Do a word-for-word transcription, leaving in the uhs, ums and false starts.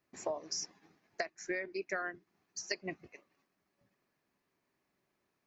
Falls that rarely turn significant.